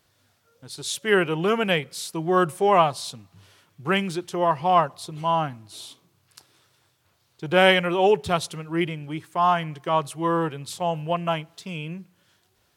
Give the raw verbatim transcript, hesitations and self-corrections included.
As the Spirit illuminates the Word for us and brings it to our hearts and minds. Today, in our Old Testament reading, we find God's Word in Psalm one nineteen,